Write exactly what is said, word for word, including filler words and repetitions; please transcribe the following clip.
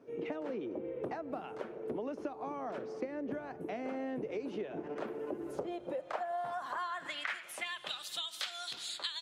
Kelly, Eva, Melissa R, Sandra, and Asia.